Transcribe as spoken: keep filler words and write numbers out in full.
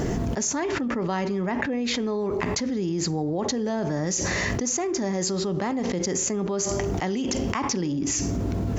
Aside from providing recreational activities for water lovers, the center has also benefited Singapore's elite athletes.